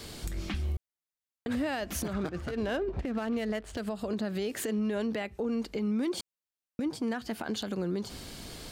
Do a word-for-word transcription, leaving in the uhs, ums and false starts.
Man hört es noch ein bisschen, ne? Wir waren ja letzte Woche unterwegs in Nürnberg und in München. München nach der Veranstaltung in München.